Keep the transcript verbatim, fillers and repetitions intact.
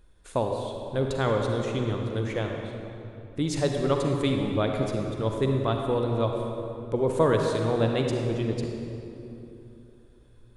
False. No towers, no chignons, no shells. These heads were not enfeebled by cuttings, nor thinned by fallings off, but were forests in all their native virginity.